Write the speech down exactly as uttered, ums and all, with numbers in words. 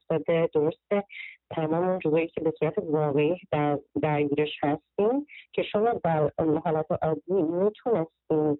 شده درسته تمام جوری که به صورت واقعی در درگیرش هستیم که شما در حالت عادی میتونستیم